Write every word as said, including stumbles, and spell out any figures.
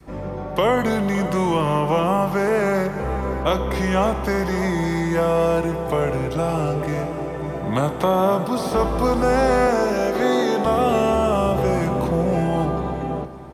पढ़नी दुआवां वे अखियां तेरी यार पढ़ लांगे मैं तब सपने भी ना